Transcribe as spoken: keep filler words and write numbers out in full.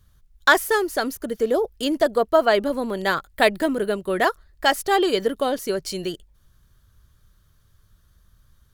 అస్సాం సంస్కృతిలో ఇంత గొప్ప వైభవం ఉన్న ఖడ్గమృగం కూడా కష్టాలు ఎదుర్కోవాల్సి వచ్చింది.